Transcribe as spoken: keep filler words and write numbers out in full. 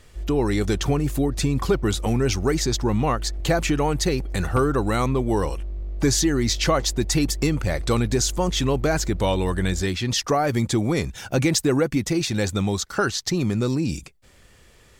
Story of the twenty fourteen Clippers owner's racist remarks captured on tape and heard around the world. The series charts the tape's impact on a dysfunctional basketball organization striving to win against their reputation as the most cursed team in the league.